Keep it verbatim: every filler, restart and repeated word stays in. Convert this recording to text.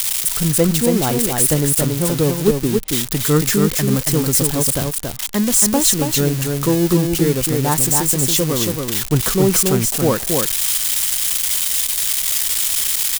Conventual life extending from Hilda of Whitby to Gertrude and the Matildas of Helsta, and especially during the golden period of monasticism and chivalry, when Cloisters fought.